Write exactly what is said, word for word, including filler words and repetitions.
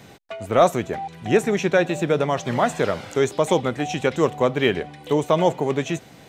Здравствуйте! Если вы считаете себя домашним мастером, то есть способны отличить отвертку от дрели, то установка водочистителя